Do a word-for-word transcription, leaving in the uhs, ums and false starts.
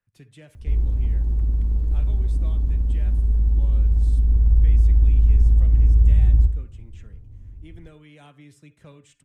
To Jeff Capel here. I've always thought that Jeff was basically his from his dad's coaching tree. Even though he obviously coached